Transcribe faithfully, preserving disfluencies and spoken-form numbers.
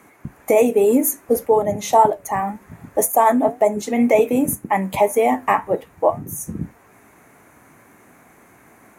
Davies was born in Charlottetown, the son of Benjamin Davies and Kezia Atwood Watts.